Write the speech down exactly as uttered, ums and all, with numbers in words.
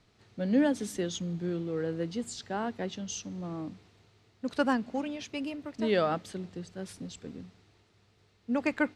Mënyra se si është mbyllur edhe gjithë shka ka qenë shumë... Nuk të dhanë kur një shpjegim për këtë? Jo, absolutisht, asë një shpjegim. Nuk e kërk...